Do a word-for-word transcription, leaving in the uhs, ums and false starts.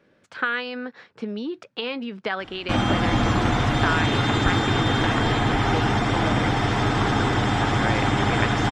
time to meet, and you've delegated whether you decide a precedent.